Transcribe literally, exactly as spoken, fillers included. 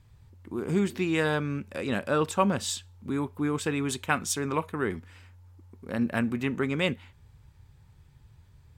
Who's the um, you know Earl Thomas? We all, we all said he was a cancer in the locker room, and and we didn't bring him in.